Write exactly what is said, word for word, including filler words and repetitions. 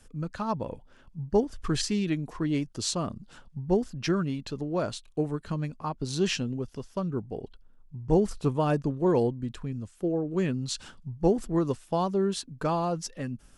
Mikabo. Both precede and create the sun. Both journey to the west, overcoming opposition with the thunderbolt. Both divide the world between the four winds. Both were the fathers, gods, and